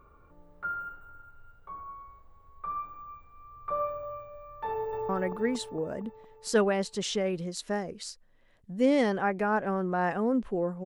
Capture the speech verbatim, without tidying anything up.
on a greasewood so as to shade his face. Then I got on my own poor